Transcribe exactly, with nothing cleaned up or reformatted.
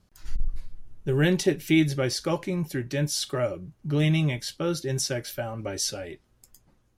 The wren tit feeds by skulking through dense scrub, gleaning exposed insects found by sight.